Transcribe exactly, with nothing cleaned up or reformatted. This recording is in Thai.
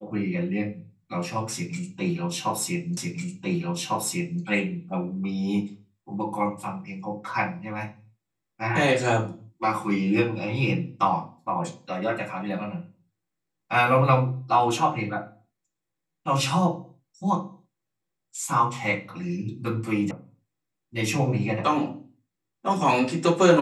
คุยกันเรื่องเราชอบเสียงดนตรีเราชอบเสียงเสียงดนตรีเราชอบเสียงเพลงเรามีอุปกรณ์ฟังเพลงครบครันใช่ไหมอ่าใช่ครับมาคุยเรื่องไอ้เห็นต่อต่อต่อยอดจากคราวที่แล้วกันหน่อยอ่าเราเราเราชอบเพลงแบบเราชอบพวกซาวด์แทร็กหรือดนตรีในช่วงนี้กันนะต้องต้องของคริสโตเฟอร์โน